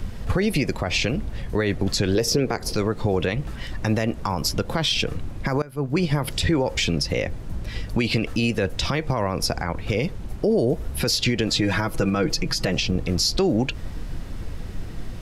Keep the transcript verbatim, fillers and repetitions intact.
preview the question, we're able to listen back to the recording and then answer the question. However, we have two options here. We can either type our answer out here, or for students who have the Mote extension installed,